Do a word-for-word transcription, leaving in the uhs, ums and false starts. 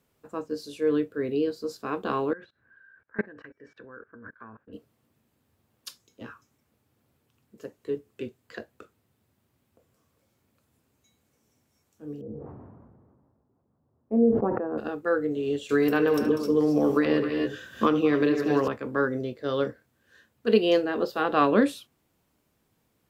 I thought this was really pretty. This was five dollars. I'm going to take this to work for my coffee. Yeah. It's a good big cup. I mean, and it's like a, a burgundy-ish red. I know it looks a little more red on here, but it's more like a burgundy color. But again, that was five dollars.